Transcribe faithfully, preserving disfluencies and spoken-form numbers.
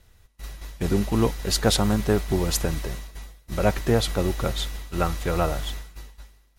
Pedúnculo escasamente pubescente. Brácteas caducas, lanceoladas.